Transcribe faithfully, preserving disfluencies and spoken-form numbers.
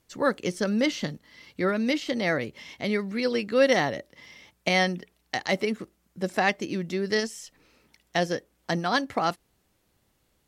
It's work. It's a mission. You're a missionary, and you're really good at it. And I think the fact that you do this as a, a nonprofit